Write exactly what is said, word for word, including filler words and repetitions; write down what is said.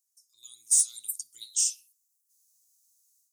along the side of the bridge.